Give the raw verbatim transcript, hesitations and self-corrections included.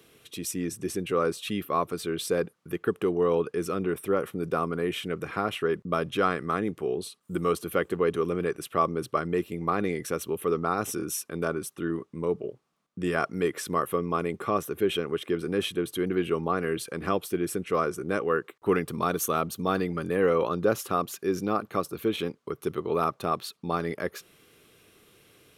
G C's decentralized chief officers said the crypto world is under threat from the domination of the hash rate by giant mining pools. The most effective way to eliminate this problem is by making mining accessible for the masses, and that is through mobile. The app makes smartphone mining cost-efficient, which gives initiatives to individual miners and helps to decentralize the network. According to Midas Labs, mining Monero on desktops is not cost-efficient, with typical laptops mining X